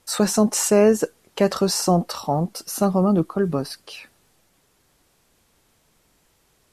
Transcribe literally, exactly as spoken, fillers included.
soixante-seize, quatre cent trente Saint-Romain-de-Colbosc